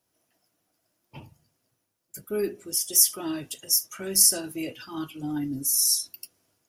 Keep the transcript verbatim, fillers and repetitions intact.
The group was described as pro-Soviet hardliners.